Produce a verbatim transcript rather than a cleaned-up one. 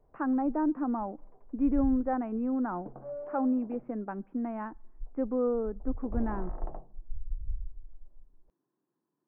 थांनाय दानथामाव दिदुं जानायनि उनाव थावनि बेसेन बांफिननाया जोबोद दुखु गोनां।